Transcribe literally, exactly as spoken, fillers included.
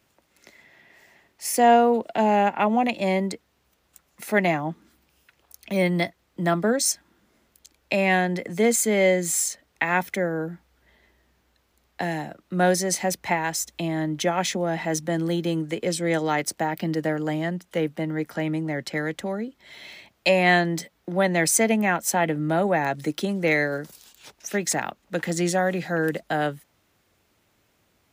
So uh, I want to end for now in Numbers. And this is after uh, Moses has passed and Joshua has been leading the Israelites back into their land. They've been reclaiming their territory. And when they're sitting outside of Moab, the king there freaks out because he's already heard of